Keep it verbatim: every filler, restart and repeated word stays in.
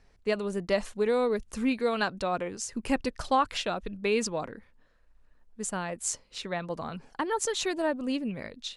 The other was a deaf widower with three grown-up daughters who kept a clock shop in Bayswater. Besides, she rambled on, I'm not so sure that I believe in marriage.